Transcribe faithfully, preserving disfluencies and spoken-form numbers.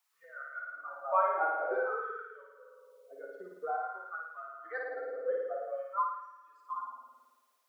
I got two practical time runs. You guys got the race, by the way. No, this is just fun.